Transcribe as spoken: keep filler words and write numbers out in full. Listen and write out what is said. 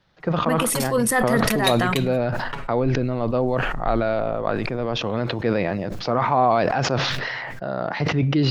كده خرجت بكسف يعني، كون خرجت وبعد tercerata. كده حاولت ان انا ادور على بعد كده بقى شغلانات وكده يعني. بصراحة للأسف آه، حتة الجيش